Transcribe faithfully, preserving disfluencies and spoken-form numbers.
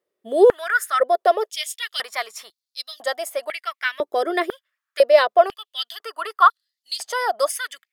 ମୁଁ ମୋର ସର୍ବୋତ୍ତମ ଚେଷ୍ଟା କରିଚାଲିଛି, ଏବଂ ଯଦି ସେଗୁଡ଼ିକ କାମ କରୁନାହିଁ, ତେବେ ଆପଣଙ୍କ ପଦ୍ଧତିଗୁଡ଼ିକ ନିଶ୍ଚୟ ଦୋଷଯୁକ୍ତ।